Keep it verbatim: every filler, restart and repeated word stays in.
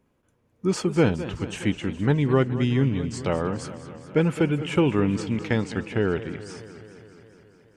This event, which featured many rugby union stars, benefited children's and cancer charities.